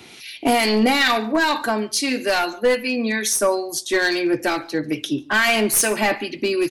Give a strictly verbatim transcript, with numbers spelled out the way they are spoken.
And now, welcome to the Living Your Soul's Journey with Doctor Vicki. I am so happy to be with